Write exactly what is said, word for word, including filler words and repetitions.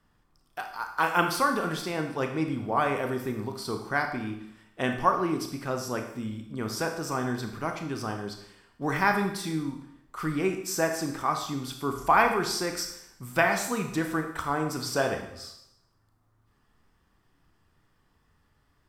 I, I'm starting to understand like maybe why everything looks so crappy, and partly it's because like the you know set designers and production designers were having to create sets and costumes for five or six vastly different kinds of settings.